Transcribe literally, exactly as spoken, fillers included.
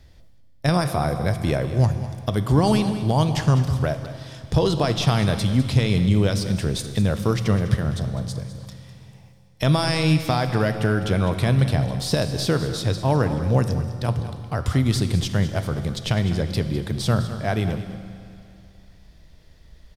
M I five and F B I warn of a growing long-term threat posed by China to U K and U S interests in their first joint appearance on Wednesday. M I five Director General Ken McCallum said the service has already more than doubled our previously constrained effort against Chinese activity of concern, adding a